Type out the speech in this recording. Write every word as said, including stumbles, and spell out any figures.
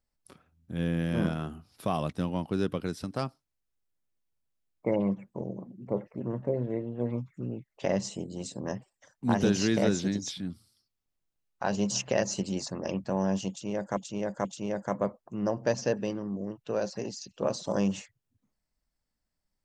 É, Hum, Fala, tem alguma coisa aí para acrescentar? tem, tipo, porque muitas vezes a gente esquece disso, né? A Muitas gente vezes a esquece disso. gente. A gente esquece disso, né? Então a gente acaba, acaba, acaba não percebendo muito essas situações.